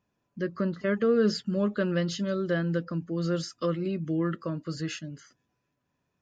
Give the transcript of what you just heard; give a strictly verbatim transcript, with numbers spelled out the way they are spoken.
The concerto is more conventional than the composer's early bold compositions.